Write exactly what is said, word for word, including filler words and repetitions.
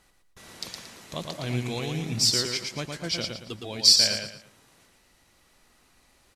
"But I am going in search of my treasure," the boy said.